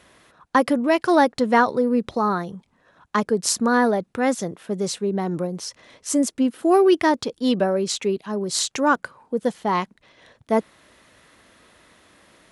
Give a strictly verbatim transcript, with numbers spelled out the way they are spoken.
I could recollect devoutly replying. I could smile at present for this remembrance, since before we got to Ebury Street I was struck with the fact that